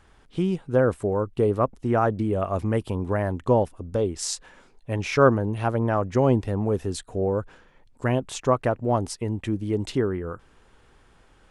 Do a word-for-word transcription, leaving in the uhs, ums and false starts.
He, therefore, gave up the idea of making Grand Gulf a base, and Sherman having now joined him with his corps, Grant struck at once into the interior.